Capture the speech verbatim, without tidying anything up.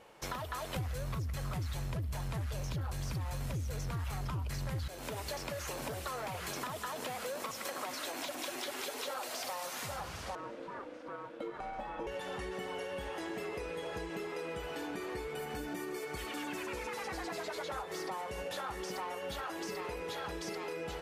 I, I get to ask the question, what the hell is job style? This is my hand expression, yeah, just listen, alright. I, I get to ask the question, job style, job style, job style, job style, job style, job style.